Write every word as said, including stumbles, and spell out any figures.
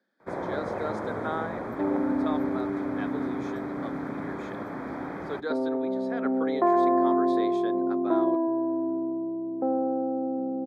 It's just Dustin and I, and we're going to talk about the evolution of leadership. So Dustin, we just had a pretty interesting conversation about